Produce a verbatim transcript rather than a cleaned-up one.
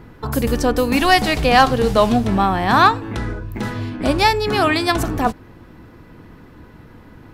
그리고 저도 위로해줄게요. 그리고 너무 고마워요. 애니아님이 올린 영상 다